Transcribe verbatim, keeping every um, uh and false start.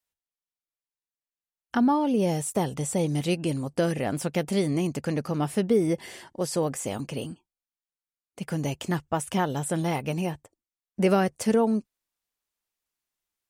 Amalie ställde sig med ryggen mot dörren så Katrine inte kunde komma förbi och såg sig omkring. Det kunde knappast kallas en lägenhet. Det var ett trångt